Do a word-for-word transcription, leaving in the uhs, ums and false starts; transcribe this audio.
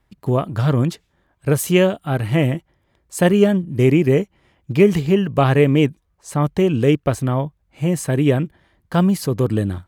ᱠᱩᱣᱟᱜ ᱜᱷᱟᱨᱚᱸᱡᱽ ᱨᱟᱹᱥᱤᱭᱟᱹ ᱟᱨ ᱦᱮᱸ ᱥᱟᱹᱨᱤᱭᱟᱱ ᱰᱮᱨᱤ ᱨᱮ ᱜᱤᱞᱰᱦᱤᱞ ᱵᱟᱦᱨᱮ ᱢᱤᱫ ᱥᱟᱣᱛᱮ ᱞᱟᱹᱭ ᱯᱟᱥᱱᱟᱣ ᱦᱮᱸ ᱥᱟᱹᱨᱤᱭᱟᱱ ᱠᱟᱹᱢᱤ ᱥᱚᱫᱚᱨ ᱞᱮᱱᱟ ᱾